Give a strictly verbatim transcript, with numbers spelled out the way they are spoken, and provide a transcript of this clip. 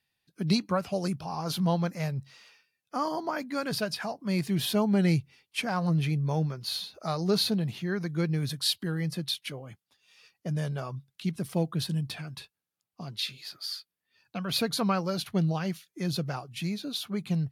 a deep breath, holy pause moment. And oh my goodness, that's helped me through so many challenging moments. Uh, listen and hear the good news, experience its joy, and then um, keep the focus and intent on Jesus. Number six on my list, when life is about Jesus, we can